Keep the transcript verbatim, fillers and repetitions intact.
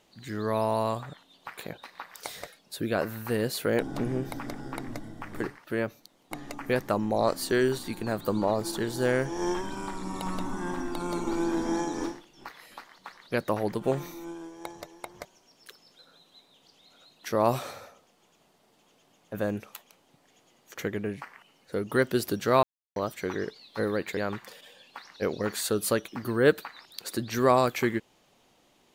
Draw. Okay. So we got this, right? Mm-hmm. Pretty, pretty. We got the monsters. You can have the monsters there. We got the holdable. Draw. And then trigger to. So grip is the draw. Left trigger or right trigger. Um, it works. So it's like grip. It's the draw trigger.